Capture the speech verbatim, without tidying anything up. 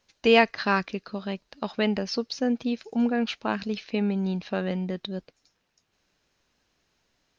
Der Krake korrekt, auch wenn das Substantiv umgangssprachlich feminin verwendet wird.